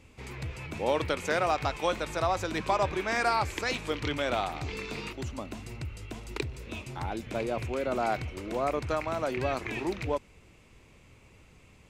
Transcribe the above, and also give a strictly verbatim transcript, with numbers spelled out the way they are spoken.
Por tercera, la atacó el tercera base, el disparo a primera, safe en primera. Guzmán. Alta y afuera, la cuarta mala y va rumbo a...